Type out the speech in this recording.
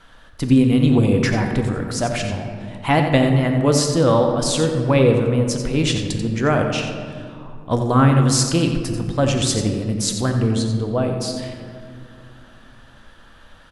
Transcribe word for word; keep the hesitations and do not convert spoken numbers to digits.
To be in any way attractive or exceptional had been and was still a certain way of emancipation to the drudge, a line of escape to the pleasure city and its splendors and delights.